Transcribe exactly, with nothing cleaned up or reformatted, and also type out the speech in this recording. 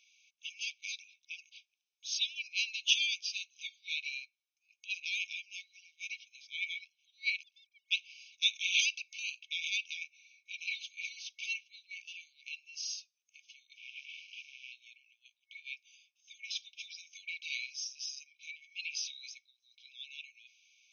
I'm not ready. And someone in the chat said they're ready, but I, I'm not really ready for this. I, I'm worried. I, I, I had to peek. I had, I, and here's, here's kind of where we are in this. If you, you don't know what we're doing, thirty scriptures in thirty days. This is a kind of a mini series that we're working on. I don't know.